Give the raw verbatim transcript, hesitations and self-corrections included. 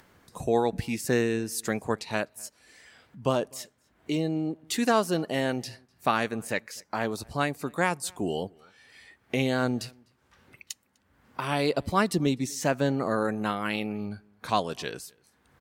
choral pieces, string quartets. But in two thousand five and six, I was applying for grad school, and I applied to maybe seven or nine colleges.